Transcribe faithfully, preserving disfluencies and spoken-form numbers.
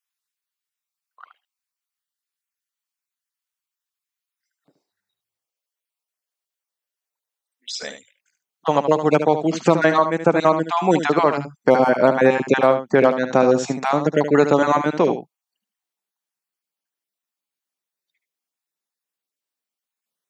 Sim. Estão a procura para o curso também, aumenta, também aumentou muito agora. A média de ter, ter aumentado assim tanto, a procura também aumentou.